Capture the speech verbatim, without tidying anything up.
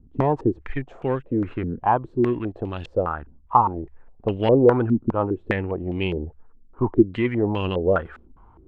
Chance has pitchforked you here absolutely to my side. I, the one woman who could understand what you mean, who could give your Mona life.